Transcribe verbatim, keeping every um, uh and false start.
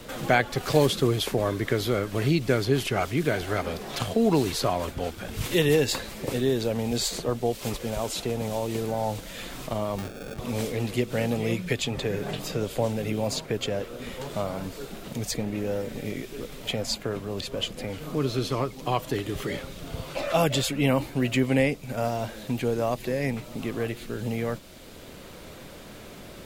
back to close to his form, because uh, when he does his job, you guys have a totally solid bullpen. It is. It is. I mean, this our bullpen's been outstanding all year long. Um, and to get Brandon League pitching to, to the form that he wants to pitch at, um, it's going to be a, a chance for a really special team. What does this off day do for you? Oh, just, you know, rejuvenate, uh, enjoy the off day, and get ready for New York.